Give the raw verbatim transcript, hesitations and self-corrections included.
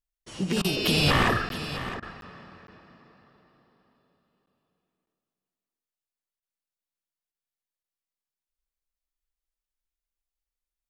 Begin.